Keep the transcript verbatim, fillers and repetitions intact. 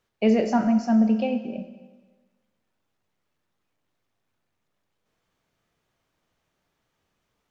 Is it something somebody gave you?